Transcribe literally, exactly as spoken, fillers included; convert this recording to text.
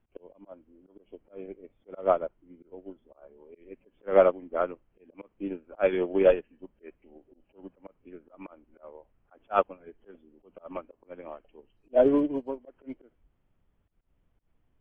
amanzi lokho esitholakala sibili okuzwayo esitholakala kunjalo lama-bills ayobuya esizubhedu ukuthi ama-bills amanzi lawo atshaya khona phezulu kodwa amanzi afanele ngatholi yayo baqiniseka